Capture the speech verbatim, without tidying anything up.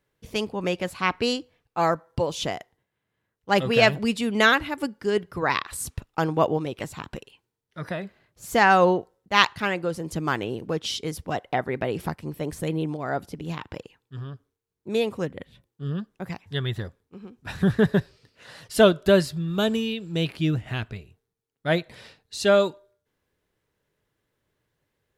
think will make us happy are bullshit. Like okay. we have, we do not have a good grasp on what will make us happy. Okay. So that kind of goes into money, which is what everybody fucking thinks they need more of to be happy. Mm-hmm. Me included. Mm-hmm. Okay. Yeah, me too. Mm-hmm. So does money make you happy? Right? So